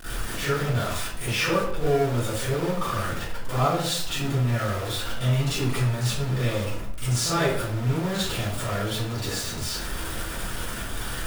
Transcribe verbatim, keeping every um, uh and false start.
Sure enough, a short pole with a fatal current brought us to the Narrows and into Commencement Bay, in sight of numerous campfires in the distance.